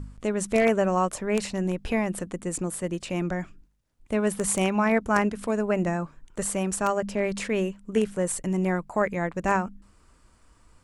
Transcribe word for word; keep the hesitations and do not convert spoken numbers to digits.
There was very little alteration in the appearance of the dismal city chamber. There was the same wire blind before the window, the same solitary tree, leafless, in the narrow courtyard without.